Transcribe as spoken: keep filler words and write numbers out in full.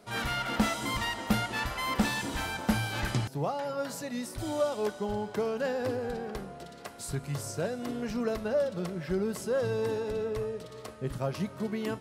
L'histoire, c'est l'histoire qu'on connaît. Ceux qui s'aiment jouent la même, je le sais. Et tragique ou bien